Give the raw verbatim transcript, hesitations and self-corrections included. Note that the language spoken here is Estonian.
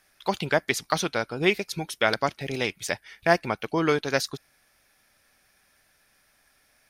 Kohtingu äppi saab kasutada ka õigeks muuks peale partneri leidmise, rääkimata kuulujuttudest, kus